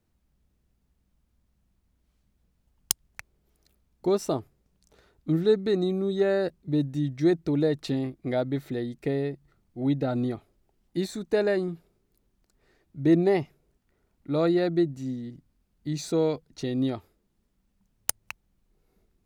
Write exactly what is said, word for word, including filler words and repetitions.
Kosa mvlé beni nuyɛ bedi djue tolɛ tsɛ̃ nga be flɛ yi kɛ wida niɔ. Isu tɛlɛ nyi benɛ lɔ yɛ bedi isɔ tsɛ̃ niɔ.